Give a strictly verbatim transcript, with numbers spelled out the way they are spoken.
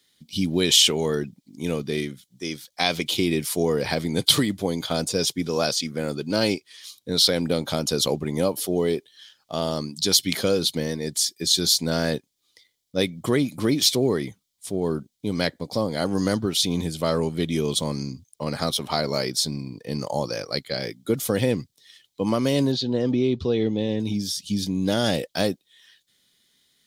he wished, or, you know, they've they've advocated for having the three point contest be the last event of the night and the slam dunk contest opening up for it. Um, just because, man, it's it's just not like great, great story for, you know, Mac McClung. I remember seeing his viral videos on on House of Highlights and and all that. Like, I, good for him. But my man is an N B A player, man. He's he's not. I